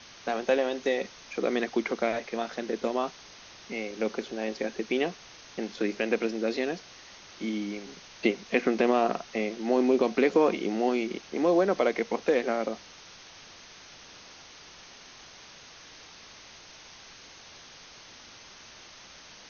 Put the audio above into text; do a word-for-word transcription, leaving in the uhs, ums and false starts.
lamentablemente yo también escucho cada vez que más gente toma eh, lo que es una benzodiazepina en sus diferentes presentaciones. Y sí, es un tema eh, muy muy complejo y muy, y muy bueno para que postees, la verdad.